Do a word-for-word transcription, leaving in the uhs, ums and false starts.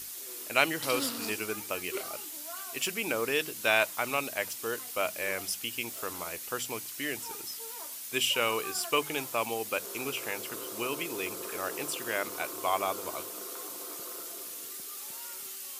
and I'm your host, Niruvan Thagirad. It should be noted that I'm not an expert, but am speaking from my personal experiences. This show is spoken in Tamil, but English transcripts will be linked in our Instagram at Vadadavag.